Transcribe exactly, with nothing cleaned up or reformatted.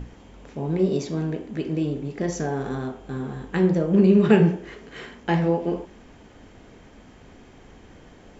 for me is one week weekly because uh uh I'm the only one I will